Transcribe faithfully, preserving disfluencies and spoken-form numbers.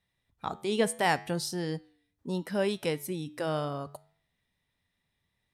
好，第一个 step 就是你可以给自己一个